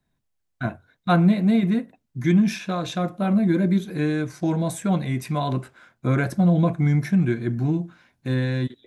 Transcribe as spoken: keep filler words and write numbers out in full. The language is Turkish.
Ha, ha, ne, neydi? Günün şa- şartlarına göre bir e, formasyon eğitimi alıp öğretmen olmak mümkündü. E, bu e,